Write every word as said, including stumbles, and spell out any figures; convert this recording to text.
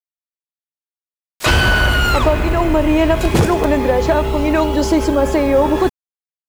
Ako, Ginoong Maria, napupuno ko ng grasya. Ang Panginoong Diyos ay sumasayo. Bukod